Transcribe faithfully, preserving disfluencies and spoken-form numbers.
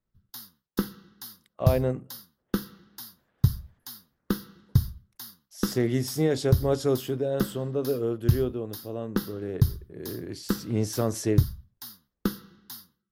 Aynen. Sevgilisini yaşatmaya çalışıyordu. En sonunda da öldürüyordu onu falan böyle e, insan sev